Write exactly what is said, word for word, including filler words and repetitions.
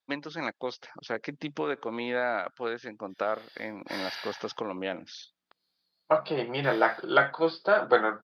alimentos en la costa? O sea, ¿qué tipo de comida puedes encontrar en, en las costas colombianas? Ok, mira, la, la costa, bueno,